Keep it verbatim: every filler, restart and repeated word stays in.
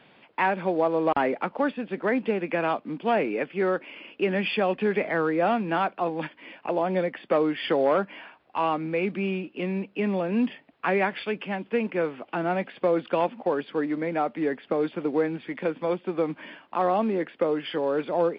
at Hualalai. Of course, it's a great day to get out and play. If you're in a sheltered area, not al- along an exposed shore, um, maybe in inland. I actually can't think of an unexposed golf course where you may not be exposed to the winds, because most of them are on the exposed shores or